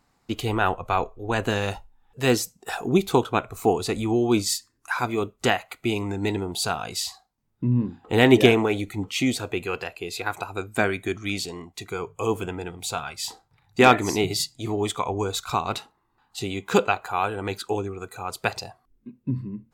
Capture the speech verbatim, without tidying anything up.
came out about whether there's, we talked about it before, is that you always have your deck being the minimum size. Mm. In any yeah. game where you can choose how big your deck is, you have to have a very good reason to go over the minimum size. The yes. argument is you've always got a worse card, so you cut that card and it makes all your other cards better. Mm-hmm.